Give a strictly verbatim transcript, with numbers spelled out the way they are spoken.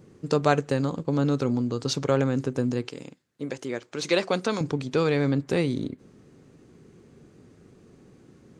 punto aparte, ¿no? Como en otro mundo. Entonces probablemente tendré que investigar. Pero si quieres, cuéntame un poquito brevemente y